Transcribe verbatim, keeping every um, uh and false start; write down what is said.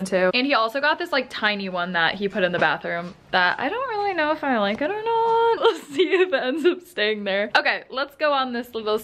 too. And he also got this like tiny one that he put in the bathroom that I don't really know if I like it or not. Let's see if it ends up staying there. Okay, let's go on this little